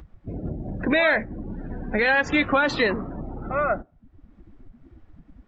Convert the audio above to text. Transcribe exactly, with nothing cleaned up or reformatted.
Come here. I gotta ask you a question. Huh?